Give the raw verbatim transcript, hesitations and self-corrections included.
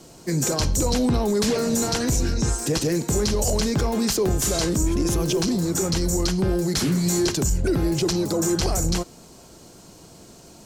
Top down and we well nice. Think when you're on it and we so fly. This a Jamaica, the world know we create. The real Jamaica we bad man.